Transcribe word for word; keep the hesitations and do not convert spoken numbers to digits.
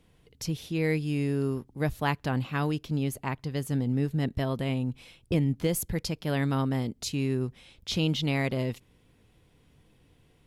to hear you reflect on how we can use activism and movement building in this particular moment to change narrative,